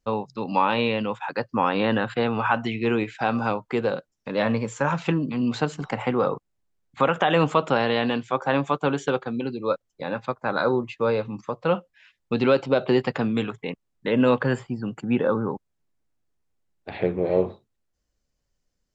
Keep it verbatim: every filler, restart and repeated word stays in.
وفي ضوء معين وفي حاجات معينة، فاهم، محدش غيره يفهمها وكده. يعني الصراحة فيلم المسلسل كان حلو أوي. اتفرجت عليه من فترة، يعني يعني أنا اتفرجت عليه من فترة ولسه بكمله دلوقتي. يعني أنا اتفرجت على أول شوية من فترة، ودلوقتي بقى ابتديت أكمله تاني، لأن هو كذا سيزون كبير أوي هو. حلو أوي.